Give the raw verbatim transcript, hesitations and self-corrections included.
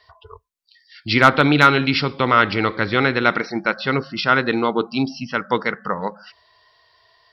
Girato a Milano il diciotto maggio in occasione della presentazione ufficiale del nuovo Team Sisal Poker Pro,